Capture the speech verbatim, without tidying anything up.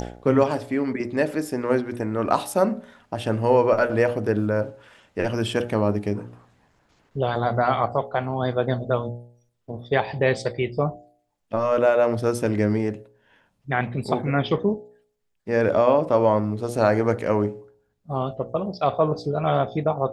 كل واحد فيهم بيتنافس انه يثبت انه الاحسن، عشان هو بقى اللي ياخد ال... ياخد الشركة بعد كده. لا لا، ده اتوقع ان هو هيبقى جامد اوي، وفي احداث اكيد صح؟ اه لا لا، مسلسل جميل. يعني تنصح ان و... انا اشوفه؟ يا اه طبعا مسلسل عجبك قوي. اه طب خلاص اخلص اللي انا فيه ده